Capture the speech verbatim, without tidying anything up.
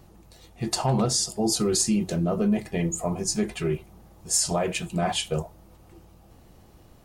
Thomas also received another nickname from his victory, the Sledge of Nashville.